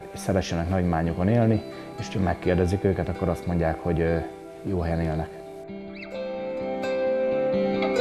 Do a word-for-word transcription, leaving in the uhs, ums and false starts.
Szeressenek Nagymányokon élni, és ha megkérdezik őket, akkor azt mondják, hogy jó helyen élnek.